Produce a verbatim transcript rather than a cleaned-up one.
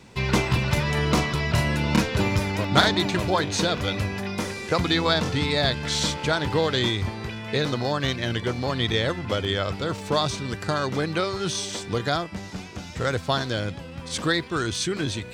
ninety-two point seven W M D X. Johnny Gordy in the morning, and a good morning to everybody out there. Frosting the car windows. Look out. Try to find that scraper as soon as you